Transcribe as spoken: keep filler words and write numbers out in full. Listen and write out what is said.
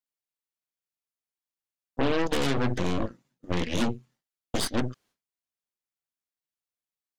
All they ever do, really, is look